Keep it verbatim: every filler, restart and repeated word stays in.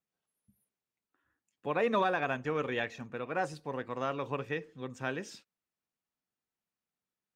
Por ahí no va la garantía overreaction, pero gracias por recordarlo, Jorge González.